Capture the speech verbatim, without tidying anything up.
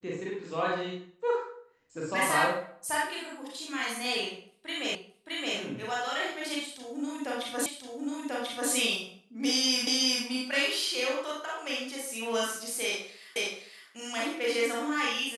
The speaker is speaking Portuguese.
terceiro episódio e uh, você só Mas vai. Sabe, sabe o que eu curti mais nele? Primeiro, primeiro, hum. eu adoro R P G de turno, então tipo assim, turno, então tipo assim, me, me, me preencheu totalmente assim o lance de ser, ser um RPGzão raiz,